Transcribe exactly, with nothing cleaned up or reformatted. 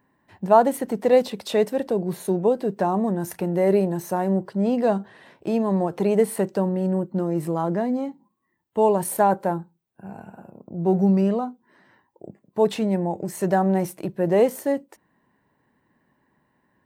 dvadeset trećeg četvrtog u subotu tamo na Skenderiji na sajmu knjiga imamo tridesetminutno izlaganje, pola sata uh, bogumila. Počinjemo u sedamnaest i pedeset.